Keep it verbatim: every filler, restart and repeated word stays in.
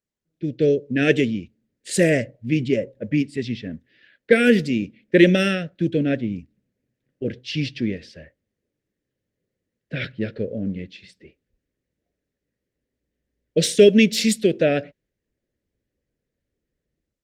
tuto naději, chce vidět a být s Ježíšem. Každý, který má tuto naději, očišťuje se. Tak, jako on je čistý. Osobní čistota